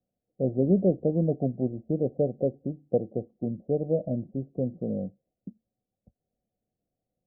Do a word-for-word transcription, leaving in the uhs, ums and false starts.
Esdevé tractar d'una composició de cert èxit perquè es conserva en sis cançoners.